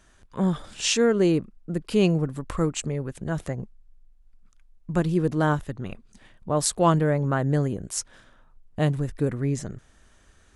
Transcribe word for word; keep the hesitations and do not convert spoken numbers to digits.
Oh, surely the king would reproach me with nothing, but he would laugh at me while squandering my millions, and with good reason.